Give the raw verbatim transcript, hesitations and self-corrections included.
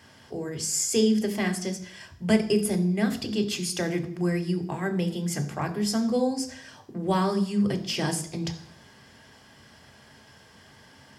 or save the fastest, but it's enough to get you started where you are making some progress on goals while you adjust and